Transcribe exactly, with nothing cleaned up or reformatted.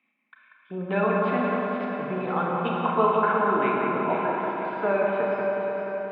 Notice the unequal cooling of its surface.